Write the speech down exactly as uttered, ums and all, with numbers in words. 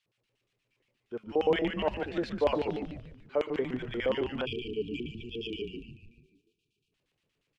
The boy offered his bottle, hoping that the old man would leave him.